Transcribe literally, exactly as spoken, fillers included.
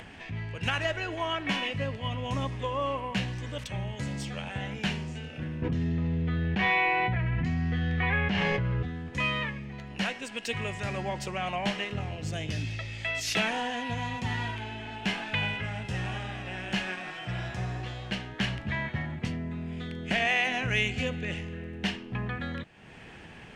But not everyone, not everyone wanna go through the toils and strife. Like this particular fella walks around all day long singing, shine. Harry Hippie,